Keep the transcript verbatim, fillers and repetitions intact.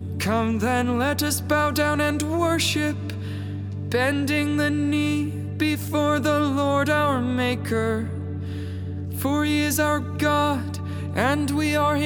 Come then, let us bow down and worship, bending the knee before the Lord our Maker. For He is our God, and we are His.